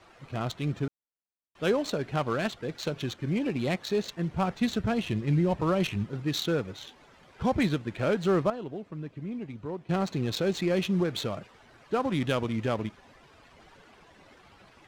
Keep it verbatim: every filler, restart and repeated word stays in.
casting to. They also cover aspects such as community access and participation in the operation of this service. Copies of the codes are available from the Community Broadcasting Association website, w w w